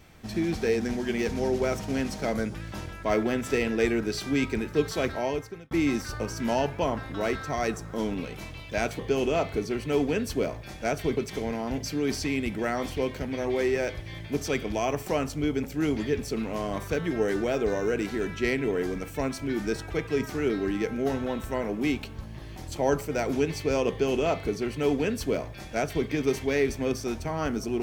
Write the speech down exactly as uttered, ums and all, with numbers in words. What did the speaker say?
Tuesday, and then we're going to get more west winds coming by Wednesday and later this week, and it looks like all it's going to be is a small bump, right tides only. That's what build up because there's no wind swell. That's what's going on. I don't really see any ground swell coming our way yet. Looks like a lot of fronts moving through. We're getting some uh, February weather already here in January. When the fronts move this quickly through, where you get more than one front a week, it's hard for that wind swell to build up because there's no wind swell. That's what gives us waves most of the time, is a little